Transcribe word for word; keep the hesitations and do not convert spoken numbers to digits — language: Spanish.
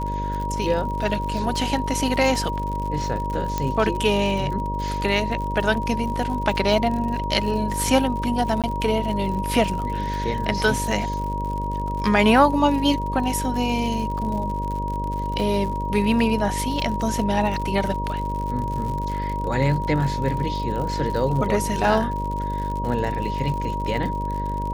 Sí, ¿yo? Pero es que mucha gente sí cree eso. Exacto, sí. Porque uh-huh. creer, perdón que te interrumpa, creer en el cielo implica también creer en el infierno. El infierno Entonces, sí. me niego como a vivir con eso de como eh, viví mi vida así, entonces me van a castigar después. Uh-huh. Igual es un tema súper brígido, sobre todo como por ese la, lado. Como en las religiones cristianas.